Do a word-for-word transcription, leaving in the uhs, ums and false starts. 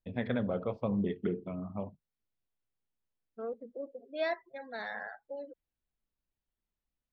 Thì hai cái này bà có phân biệt được ờ, không? Ừ, thì tôi cũng biết nhưng mà tôi